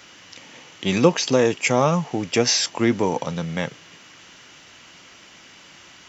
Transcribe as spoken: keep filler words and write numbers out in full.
IT looks like A child who just scribbled on A map